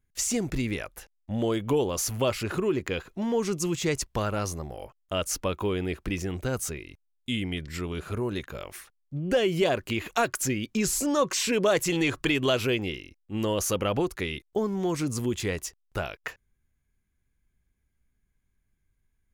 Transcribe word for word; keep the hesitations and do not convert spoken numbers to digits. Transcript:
Всем привет! Мой голос в ваших роликах может звучать по-разному. От спокойных презентаций, имиджевых роликов, до ярких акций и сногсшибательных предложений. Но с обработкой он может звучать так.